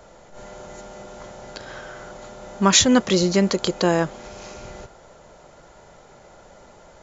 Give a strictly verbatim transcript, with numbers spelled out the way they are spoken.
машина президента китая